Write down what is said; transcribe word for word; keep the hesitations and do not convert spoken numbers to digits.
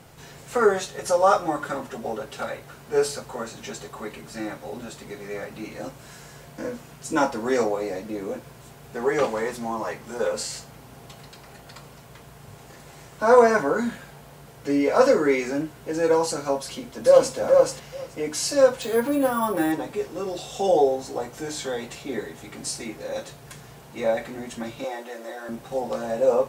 First, it's a lot more comfortable to type. This, of course, is just a quick example, just to give you the idea. It's not the real way I do it. The real way is more like this. However, the other reason is it also helps keep the dust out. Dust. Except every now and then I get little holes like this right here, if you can see that. Yeah, I can reach my hand in there and pull that up.